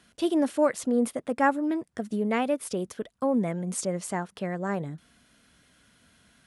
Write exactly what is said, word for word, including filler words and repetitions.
Taking the forts means that the government of the United States would own them instead of South Carolina.